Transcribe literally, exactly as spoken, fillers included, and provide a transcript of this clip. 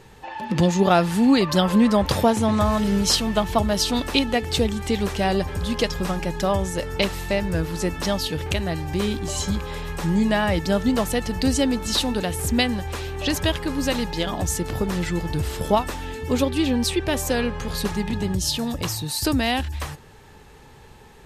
Bonjour à vous et bienvenue dans trois en un, l'émission d'information et d'actualité locale du quatre-vingt-quatorze F M. Vous êtes bien sur Canal B, ici Nina, et bienvenue dans cette deuxième édition de la semaine. J'espère que vous allez bien en ces premiers jours de froid. Aujourd'hui, je ne suis pas seule pour ce début d'émission et ce sommaire.